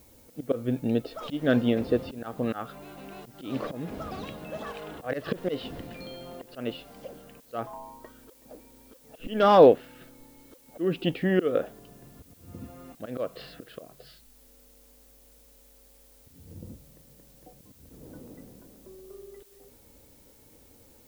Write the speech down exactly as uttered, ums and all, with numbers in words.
überwinden mit Gegnern, die uns jetzt hier nach und nach entgegenkommen. Aber der trifft mich. Gibt's doch nicht. So. Hinauf! Durch die Tür! Mein Gott, es wird schwarz.